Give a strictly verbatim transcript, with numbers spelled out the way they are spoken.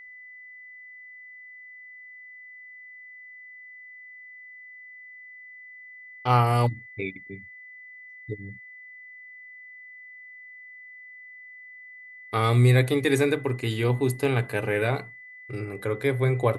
Ah, ok. Sí. Ah, mira qué interesante porque yo justo en la carrera, mm, creo que fue en cuarto